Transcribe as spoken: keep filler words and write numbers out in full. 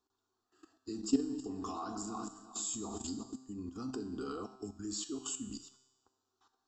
Étienne von Graggs survit une vingtaine d'heures aux blessures subies.